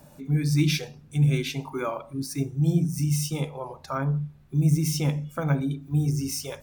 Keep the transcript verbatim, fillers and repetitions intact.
a musician in Haitian Creole. You say musicien one more time. Musicien. Finally, musicien.